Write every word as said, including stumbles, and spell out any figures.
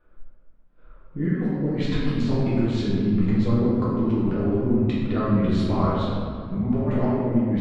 You are always taking something to say because I will go to the hole deep down you despise. What are you